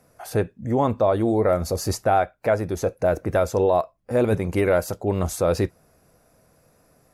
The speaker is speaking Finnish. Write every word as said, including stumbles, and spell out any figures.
se juontaa juurensa, siis tämä käsitys, että pitäisi olla helvetin kireässä kunnossa ja sitten